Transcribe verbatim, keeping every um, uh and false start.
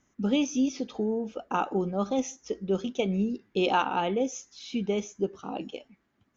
Březy se trouve à au nord-est de Říčany et à à l'est-sud-est de Prague.